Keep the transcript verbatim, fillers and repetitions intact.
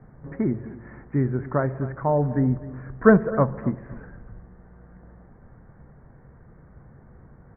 peace. Jesus Christ is called the Prince of Peace.